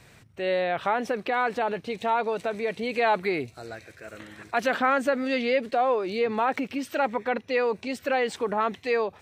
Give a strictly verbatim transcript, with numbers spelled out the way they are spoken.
ते खान साहब क्या हाल चाल है? ठीक ठाक हो? तबीयत ठीक है आपकी? अल्लाह का करम है। अच्छा खान साहब मुझे ये बताओ, ये माँ की किस तरह पकड़ते हो, किस तरह इसको ढांपते हो?